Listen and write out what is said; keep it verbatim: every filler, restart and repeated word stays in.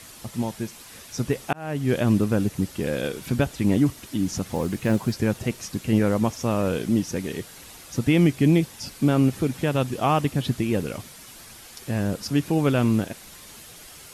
automatiskt. Så det är ju ändå väldigt mycket förbättringar gjort i Safari. Du kan justera text, du kan göra massa mysiga grejer. Så det är mycket nytt, men fullfjädrad, ja det kanske inte är det då. Eh, så vi får väl en